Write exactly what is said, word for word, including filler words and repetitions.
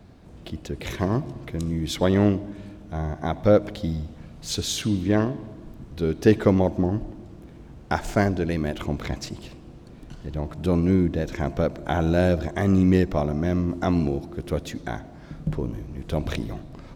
qui te craint, que nous soyons un, un peuple qui se souvient de tes commandements afin de les mettre en pratique. Et donc, donne-nous d'être un peuple à l'œuvre, animé par le même amour que toi tu as pour nous. Nous t'en prions.